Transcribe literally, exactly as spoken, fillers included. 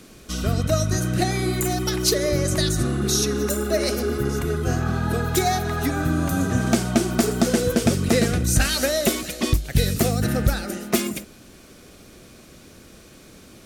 Although this pain in my chest, I still wish you the best. If I forget you, okay, I'm sorry. I can't afford a Ferrari.